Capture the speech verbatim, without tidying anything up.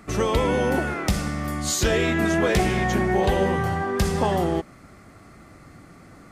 True, Satan's waging war. Oh.